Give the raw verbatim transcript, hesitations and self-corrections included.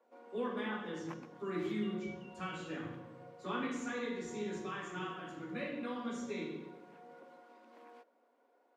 Fort Baptist for a huge touchdown. So I'm excited to see this Bison offense, but make no mistake,